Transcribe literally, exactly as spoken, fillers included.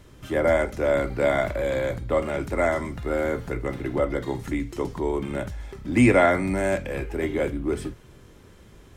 dichiarata da eh, Donald Trump eh, per quanto riguarda il conflitto con l'Iran, eh, trega di due settimane.